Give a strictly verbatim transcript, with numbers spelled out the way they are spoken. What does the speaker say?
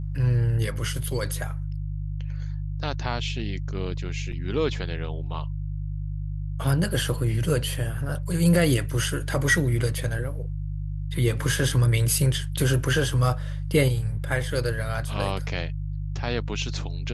嗯，也不是作家。那他是一个就是娱乐圈的人物吗？啊，那个时候娱乐圈，那我应该也不是，他不是娱乐圈的人物，就也不是什么明星之就是不是什么电影拍摄的人啊之类的。OK，他也不是从政。